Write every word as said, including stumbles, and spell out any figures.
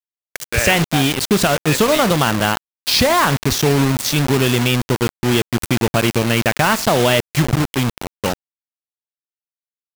Senti, scusa, solo una domanda. C'è anche solo un singolo elemento per cui è più figo fare i tornei da casa o è più brutto in tutto?